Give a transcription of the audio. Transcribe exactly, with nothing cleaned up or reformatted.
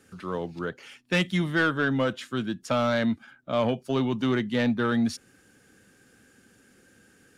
wardrobe, Rick. Thank you very, very much for the time. Uh, hopefully we'll do it again during the